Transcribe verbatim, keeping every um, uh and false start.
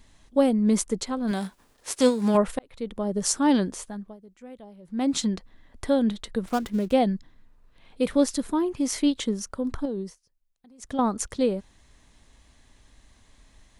When Mister Challoner, still more affected by the silence than by the dread I have mentioned, turned to confront him again, it was to find his features composed and his glance clear.